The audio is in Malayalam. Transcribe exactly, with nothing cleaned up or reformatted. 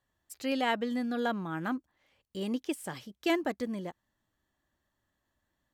കെമിസ്ട്രി ലാബിൽ നിന്നുള്ള മണം എനിക്ക് സഹിക്കാൻ പറ്റുന്നില്ല.